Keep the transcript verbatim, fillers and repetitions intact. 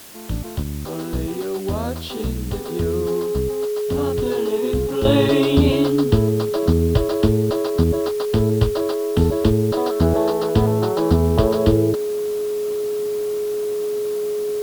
Only you're watching the view of the living playing.